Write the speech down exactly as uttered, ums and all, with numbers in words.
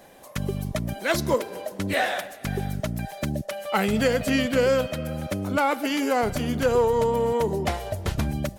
Let's go. Yeah. Àyìndé ti dé, àlàáfíà ti dé o.